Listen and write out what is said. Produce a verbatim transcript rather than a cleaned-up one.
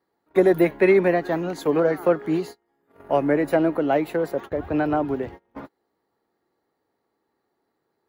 के लिए देखते रहिए मेरा channel solo ride for piece, और मेरे चैनल को लाइक शेयर और सब्सक्राइब करना ना भूलें।